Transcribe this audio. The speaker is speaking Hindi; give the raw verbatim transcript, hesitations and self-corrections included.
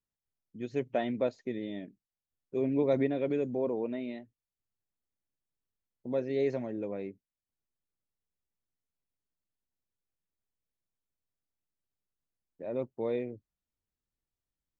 जो सिर्फ टाइम पास के लिए हैं, तो उनको कभी ना कभी तो बोर होना ही है। तो बस यही समझ लो भाई। चलो कोई।